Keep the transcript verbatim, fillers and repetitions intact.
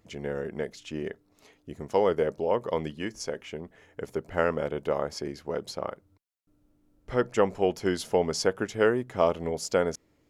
Janeiro next year. You can follow their blog on the youth section of the Parramatta Diocese website. Pope John Paul the Second's former secretary, Cardinal Stanislas